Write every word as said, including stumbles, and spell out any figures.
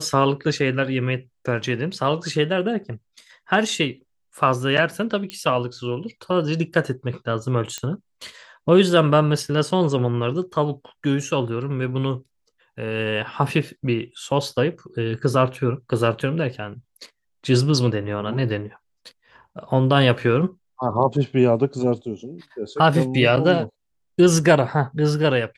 sağlıklı şeyler yemeyi tercih ederim. Sağlıklı şeyler derken her şey fazla yersen tabii ki sağlıksız olur. Sadece dikkat etmek lazım ölçüsüne. O yüzden ben mesela son zamanlarda tavuk göğsü alıyorum ve bunu e, hafif bir soslayıp e, kızartıyorum. Kızartıyorum derken cızbız mı deniyor ona, Hı. ne deniyor? Ondan yapıyorum. Ha, hafif bir yağda kızartıyorsun desek Hafif bir yanlış yağda olmaz. ızgara, ha ızgara